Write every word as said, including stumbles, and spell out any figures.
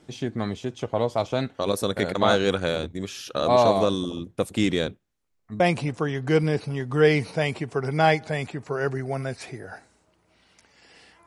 مشيت ما مشيتش خلاص عشان خلاص انا كده آه، كده معايا غيرها يعني، دي مش مش اه افضل تفكير يعني. Thank you for your goodness and your grace. Thank you for tonight. Thank you for everyone that's here.